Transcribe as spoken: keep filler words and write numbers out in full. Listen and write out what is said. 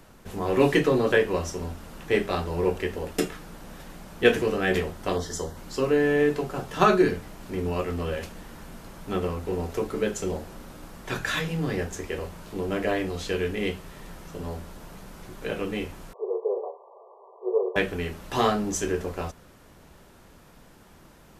まあロケットのタイプはそのペーパーのロケットやったことないでよ、楽しそう。それとかタグにもあるので、なんだろう、この特別の高いのやつけど、その長いのシェルにそのベロにタイプにパンするとか。